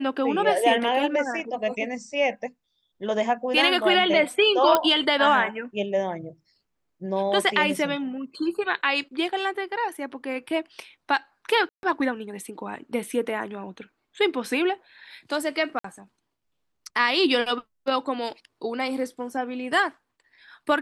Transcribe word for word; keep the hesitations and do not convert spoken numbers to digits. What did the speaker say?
Lo que uno Sí, de y siete, además ¿qué es del lo mesito que tiene siete, lo deja tiene que cuidando cuidar al el de de cinco dos, y el de dos ajá, años. y el de dos años. No Entonces ahí tiene se ven sentido. muchísimas, ahí llegan las desgracias, porque es que, pa- ¿qué va a cuidar un niño de cinco años, de siete años a otro? Eso es imposible. Entonces, ¿qué pasa? Ahí yo lo veo como una irresponsabilidad. Porque